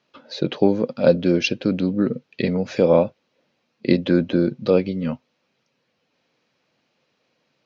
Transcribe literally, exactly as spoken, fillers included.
se trouve à de Châteaudouble-et-Montferrat et de de Draguignan.